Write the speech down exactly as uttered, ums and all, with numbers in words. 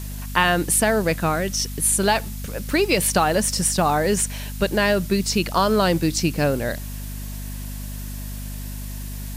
Um, Sarah Rickard, cele- previous stylist to Stars, but now boutique, online boutique owner.